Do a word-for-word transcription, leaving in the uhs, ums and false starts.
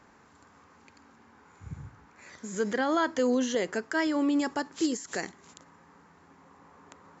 задрала ты уже какая у меня подписка